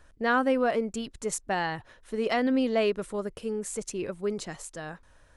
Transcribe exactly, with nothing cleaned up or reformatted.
Now they were in deep despair, for the enemy lay before the king's city of Winchester.